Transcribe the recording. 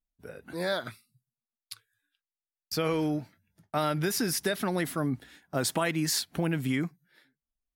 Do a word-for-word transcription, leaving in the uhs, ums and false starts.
But yeah. So uh, this is definitely from uh, Spidey's point of view.